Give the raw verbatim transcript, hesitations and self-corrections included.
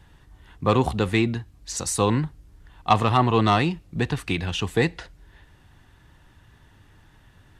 ברוך דוד ששון, אברהם רוני בתפקיד השופט,